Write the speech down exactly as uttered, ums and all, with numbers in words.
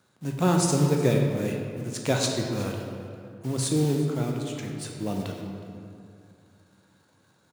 They passed under the gateway with its ghastly burden, and were soon in the crowded streets of London.